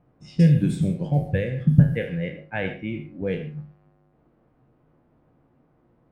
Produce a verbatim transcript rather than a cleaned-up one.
Celle de son grand-père paternel a été Whelm.